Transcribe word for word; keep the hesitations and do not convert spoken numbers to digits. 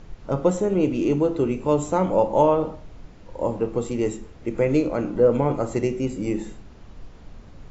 A person may be able to recall some or all of the procedures, depending on the amount of sedatives used.